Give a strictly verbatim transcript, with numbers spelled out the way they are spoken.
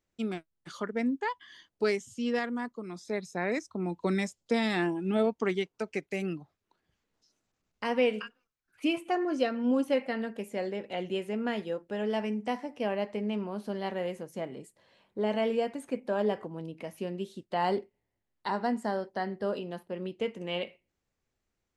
mi mejor venta, pues sí darme a conocer, ¿sabes? Como con este nuevo proyecto que tengo. A ver, sí estamos ya muy cercano que sea el, de- el diez de mayo, pero la ventaja que ahora tenemos son las redes sociales. La realidad es que toda la comunicación digital ha avanzado tanto y nos permite tener